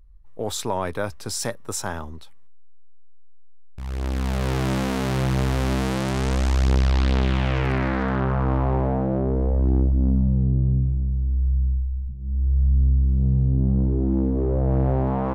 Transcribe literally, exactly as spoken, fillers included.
or slider to set the sound.